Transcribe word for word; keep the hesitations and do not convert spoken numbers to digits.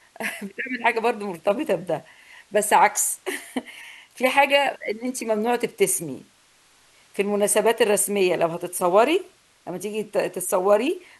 بتعمل حاجة برضه مرتبطة بده، بس عكس. في حاجة إن أنتِ ممنوع تبتسمي في المناسبات الرسمية لو هتتصوري، لمّا تيجي ت تتصوري